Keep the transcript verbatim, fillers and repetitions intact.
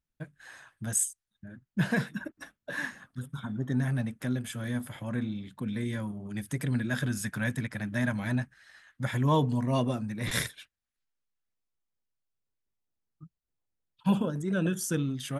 بس بس حبيت ان احنا نتكلم شوية في حوار الكلية ونفتكر من الاخر الذكريات اللي كانت دايرة معانا بحلوها وبمرها بقى من الاخر. هو ادينا نفصل